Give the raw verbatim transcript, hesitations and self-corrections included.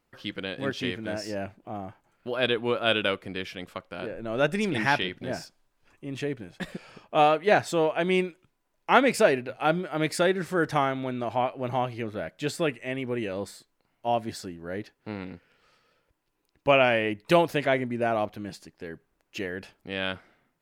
keeping it We're in keeping shapeness. That, yeah. Uh, we'll edit. We'll edit out conditioning. Fuck that. Yeah, no, that didn't even in happen. Shapeness. Yeah. In shapeness. uh, yeah. So I mean, I'm excited. I'm I'm excited for a time when the ho- when hockey comes back, just like anybody else, obviously, right? Mm. But I don't think I can be that optimistic there, Jared. Yeah.